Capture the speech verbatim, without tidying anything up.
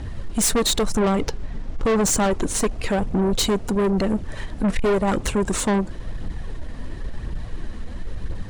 He switched off the light, pulled aside the thick curtain which hid the window, and peered out through the fog.